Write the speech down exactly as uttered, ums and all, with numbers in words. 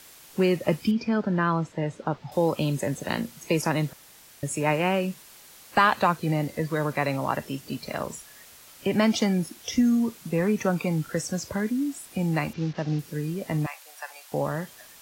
with a detailed analysis of the whole Ames incident. It's based on information from the C I A. That document is where we're getting a lot of these details. It mentions two very drunken Christmas parties in nineteen seventy-three and nineteen seventy-four